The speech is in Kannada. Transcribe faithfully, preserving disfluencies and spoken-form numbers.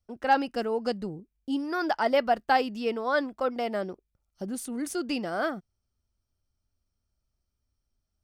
ಸಾಂಕ್ರಾಮಿಕ ರೋಗದ್ದು ಇನ್ನೊಂದ್ ಅಲೆ ಬರ್ತಾ ಇದ್ಯೇನೋ ಅನ್ಕೊಂಡೆ ನಾನು. ಅದು ಸುಳ್ಳ್ ಸುದ್ದಿನಾ?